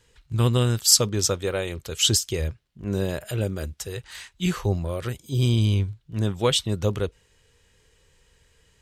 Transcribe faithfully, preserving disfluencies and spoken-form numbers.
No one w sobie zawierają te wszystkie elementy i humor, i właśnie dobre